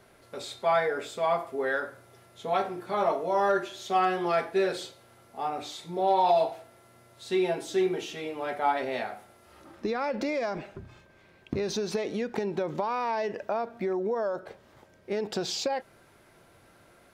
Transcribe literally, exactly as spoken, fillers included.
Aspire software, so I can cut a large sign like this on a small C N C machine like I have. The idea is, is that you can divide up your work into sections.